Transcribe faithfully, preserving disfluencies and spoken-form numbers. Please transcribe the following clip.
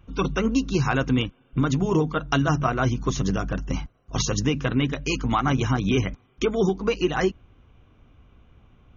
तो तंगी की हालत में मजबूर होकर अल्लाह ताला ही को सजदा करते हैं। और सजदे करने का एक माना यहाँ ये है कि वो हुक्म इलाही